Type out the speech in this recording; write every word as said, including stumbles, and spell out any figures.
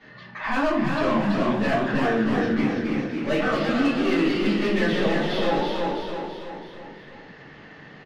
How dumb would that character be? Like, he is, he's in there so, so, so,